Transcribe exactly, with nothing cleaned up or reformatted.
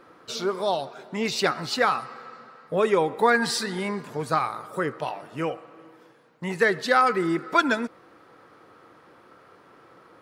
时候，你想象我有观世音菩萨会保佑。你在家里不能